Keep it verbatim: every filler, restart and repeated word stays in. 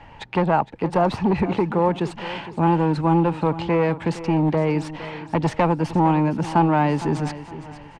get up. It's absolutely gorgeous. One of those wonderful, clear, pristine days. I discovered this morning that the sunrise is as